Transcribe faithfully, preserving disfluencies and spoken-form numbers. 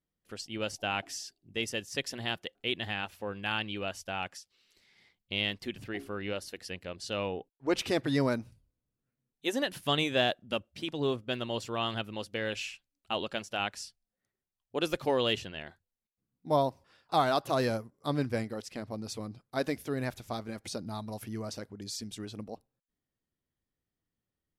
for U S stocks. They said six and a half to eight and a half for non-U S stocks, and two to three for U S fixed income. So, which camp are you in? Isn't it funny that the people who have been the most wrong have the most bearish outlook on stocks? What is the correlation there? Well, all right, I'll tell you. I'm in Vanguard's camp on this one. I think three and a half to five and a half percent nominal for U S equities seems reasonable.